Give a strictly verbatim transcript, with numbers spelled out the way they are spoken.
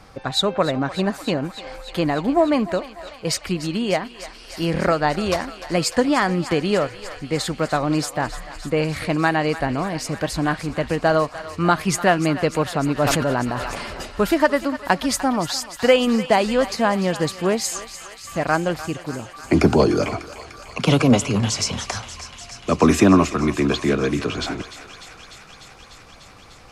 Le pasó por la imaginación que en algún momento escribiría y rodaría la historia anterior de su protagonista, de Germán Areta, ¿no? Ese personaje interpretado magistralmente por su amigo Alfredo Landa. Pues fíjate tú, aquí estamos, treinta y ocho años después, cerrando el círculo. ¿En qué puedo ayudarla? Quiero que investigue un asesinato. La policía no nos permite investigar delitos de sangre.